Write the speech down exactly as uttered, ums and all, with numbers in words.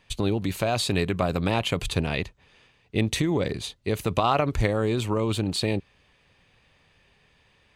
We'll be fascinated by the matchups tonight in two ways. If the bottom pair is Rosen and Sand,